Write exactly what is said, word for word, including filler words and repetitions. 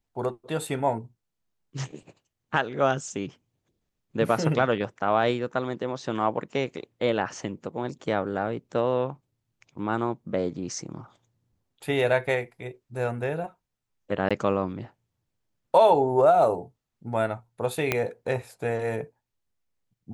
Puro tío Simón. Algo así. De paso, claro, yo estaba ahí totalmente emocionado porque que- el acento con el que hablaba y todo, hermano, bellísimo. Sí, era que, que- ¿de dónde era? Era de Colombia. Oh, wow. Bueno, prosigue. Este,